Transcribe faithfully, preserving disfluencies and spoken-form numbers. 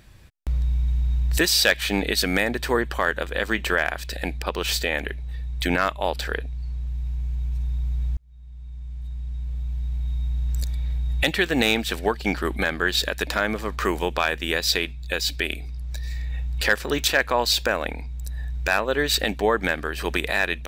This section is a mandatory part of every draft and published standard. Do not alter it. Enter the names of working group members at the time of approval by the S A S B. Carefully check all spelling. Balloters and board members will be added